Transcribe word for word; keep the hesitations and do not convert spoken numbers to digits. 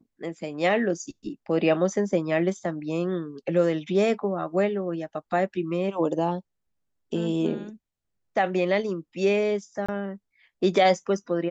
enseñarlos y podríamos enseñarles también lo del riego, a abuelo y a papá de primero, ¿verdad? Eh, Ujú. También la limpieza y ya después podríamos